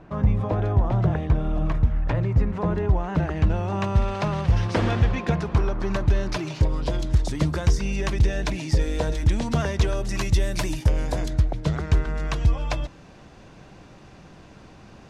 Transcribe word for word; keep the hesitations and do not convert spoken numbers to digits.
Money for the one I love, anything for the one I love. So my baby got to pull up in a Bentley, so you can see evidently. Say I did do my job diligently.